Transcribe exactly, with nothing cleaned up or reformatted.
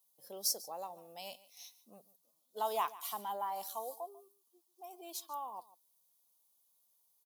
คือรู้สึกว่าเราไม่เราอยากทำอะไรเขาก็ไม่ได้ชอบ